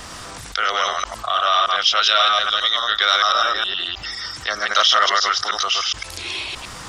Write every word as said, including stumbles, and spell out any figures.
Pero bueno, ahora pensar ya en el domingo que queda nada y, y a intentar sacar los tres puntos.